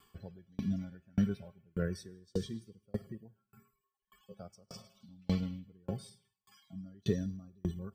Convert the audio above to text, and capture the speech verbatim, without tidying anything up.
public meeting in American. I just talk about very serious issues that affect people. But that's it, no more than anybody else. I'm now saying my day's work